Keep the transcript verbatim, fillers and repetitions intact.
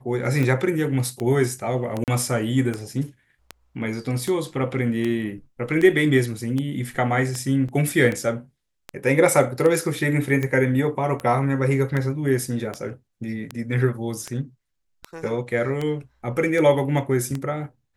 coisas. Assim, já aprendi algumas coisas, tal, algumas saídas, assim, mas eu tô ansioso para aprender, para aprender bem mesmo, assim, e, e ficar mais, assim, confiante, sabe? É até engraçado, porque toda vez que eu chego em frente à academia, eu paro o carro, minha barriga começa a doer, assim, já, sabe? De, de nervoso, assim. Então eu quero aprender logo alguma coisa, assim, pra